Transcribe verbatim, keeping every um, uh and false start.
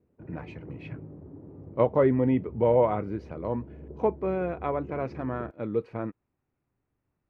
نشر میشه. آقای منیب با عرض سلام. خب اولتر از همه لطفاً